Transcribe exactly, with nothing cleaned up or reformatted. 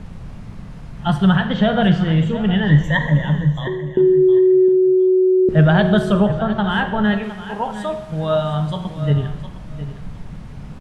اصل ما حدش هيقدر يسوق من هنا للساحل يا عم. يبقى هات بس الرخصه انت معاك وانا هجيب الرخصه وهنظبط الدنيا.